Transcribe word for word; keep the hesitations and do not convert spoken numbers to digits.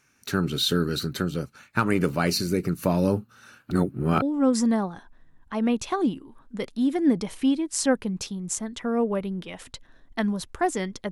in terms of service, in terms of how many devices they can follow. No, what? Oh, Rosanella, I may tell you that even the defeated Serpentine sent her a wedding gift and was present at